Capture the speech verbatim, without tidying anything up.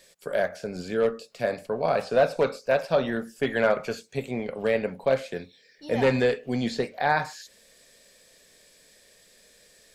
for x and zero to ten for y. So that's what's that's how you're figuring out, just picking a random question. Yeah. And then the when you say ask